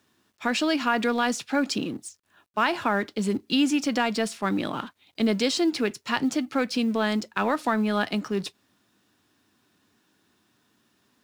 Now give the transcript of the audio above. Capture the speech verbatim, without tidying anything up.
Partially hydrolyzed proteins. ByHeart is an easy-to-digest formula. In addition to its patented protein blend, our formula includes